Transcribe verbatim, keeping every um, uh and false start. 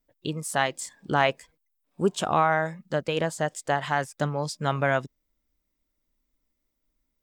insights like which are the data sets that has the most number of